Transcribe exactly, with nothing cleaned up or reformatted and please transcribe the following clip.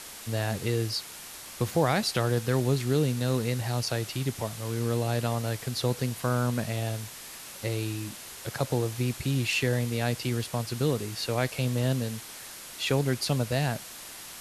that is, before I started, there was really no in-house I T department. We relied on a consulting firm and a a couple of V Ps sharing the I T responsibilities. So I came in and shouldered some of that.